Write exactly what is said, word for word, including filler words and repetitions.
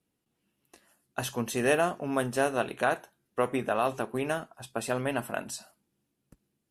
Es considera un menjar delicat, propi de l'alta cuina, especialment a França.